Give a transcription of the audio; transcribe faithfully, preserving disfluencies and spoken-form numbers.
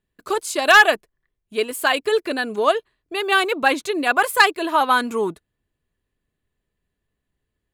مےٚ کھوٚت شرارت ییٚلہ سایکل کٕنن وول مےٚ میانہ بجٹہٕ نیبر سایکل ہاوان روٗد۔